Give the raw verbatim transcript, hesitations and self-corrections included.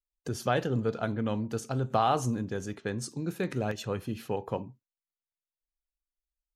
Des Weiteren wird angenommen, dass alle Basen in der Sequenz ungefähr gleich häufig vorkommen.